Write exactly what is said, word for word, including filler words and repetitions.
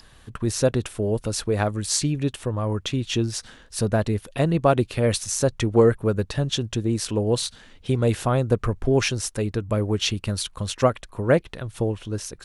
We set it forth as we have received it from our teachers, so that if anybody cares to set to work with attention to these laws, he may find the proportions stated by which he can construct correct and faultless